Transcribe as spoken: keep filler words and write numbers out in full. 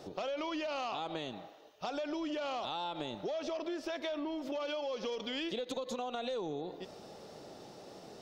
Alléluia. Amen. Alléluia. Amen. Aujourd'hui, ce que nous voyons aujourd'hui,